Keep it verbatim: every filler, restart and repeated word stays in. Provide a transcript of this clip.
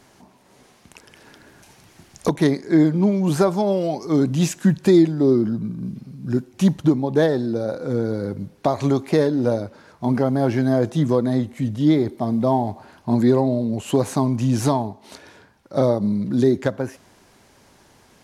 Ok, euh, nous avons euh, discuté le, le type de modèle euh, par lequel, euh, en grammaire générative, on a étudié pendant environ soixante-dix ans euh, les capacités